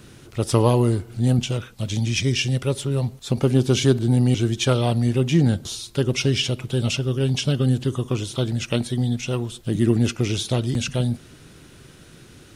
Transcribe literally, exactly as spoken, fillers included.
pracowały w Niemczech, na dzień dzisiejszy nie pracują. Są pewnie też jedynymi żywicielami rodziny. Z tego przejścia tutaj naszego granicznego nie tylko korzystali mieszkańcy gminy Przewóz, jak i również korzystali mieszkańcy